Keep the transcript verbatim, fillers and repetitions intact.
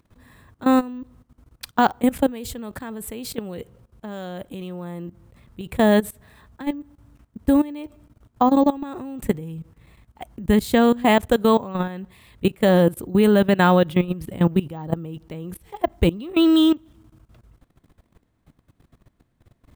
um a informational conversation with uh anyone, because I'm doing it all on my own today. The show have to go on because we're living our dreams and we gotta make things happen. You know what I mean?